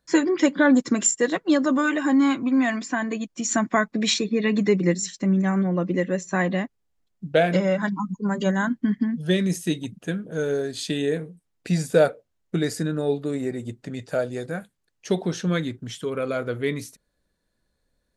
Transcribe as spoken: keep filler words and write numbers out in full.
Sevdim, tekrar gitmek isterim. Ya da böyle hani bilmiyorum, sen de gittiysen farklı bir şehire gidebiliriz. İşte Milano olabilir vesaire. Ben Ee, hani aklıma gelen. Hı hı. Venice'e gittim. Ee, şeye Pizza Kulesi'nin olduğu yere gittim İtalya'da. Çok hoşuma gitmişti oralarda. Venice